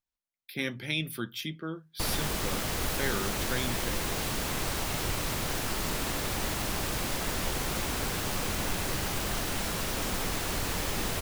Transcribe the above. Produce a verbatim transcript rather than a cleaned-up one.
Campaign for cheaper, simpler, fairer train fares.